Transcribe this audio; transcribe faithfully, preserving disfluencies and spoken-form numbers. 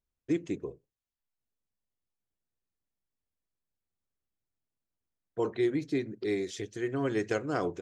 díptico. Porque, viste, eh, se estrenó El Eternauta.